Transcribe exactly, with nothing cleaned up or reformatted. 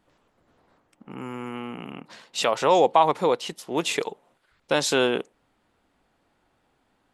嗯，小时候我爸会陪我踢足球，但是